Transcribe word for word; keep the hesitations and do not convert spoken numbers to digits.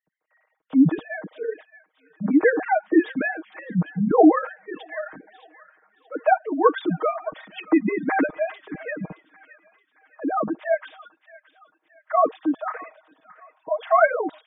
Jesus answered, Neither hath this man sinned, nor his parents, but that the works of God should be made manifest in him. And now the text, God's design. All trials